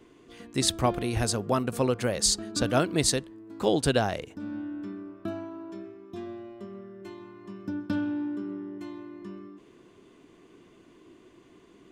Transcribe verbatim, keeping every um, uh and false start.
This property has a wonderful address, so don't miss it. Call today.